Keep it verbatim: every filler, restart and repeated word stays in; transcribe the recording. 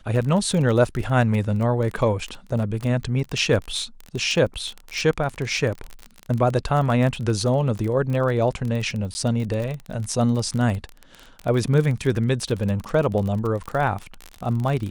I had no sooner left behind me the Norway coast than I began to meet the ships, the ships, ship after ship, and by the time I entered the zone of the ordinary alternation of sunny day and sunless night, I was moving through the midst of an incredible number of craft, a mighty